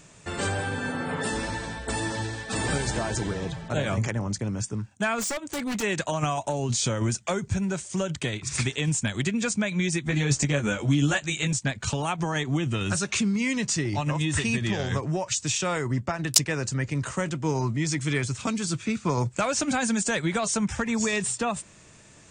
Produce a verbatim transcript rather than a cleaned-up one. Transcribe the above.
Those guys are weird. I don't think anyone's going to miss them. Now, something we did on our old show was open the floodgates to the internet. We didn't just make music videos together. We let the internet collaborate with us. As a community on a of music people video. that watched the show, we banded together to make incredible music videos with hundreds of people. That was sometimes a mistake. We got some pretty weird stuff.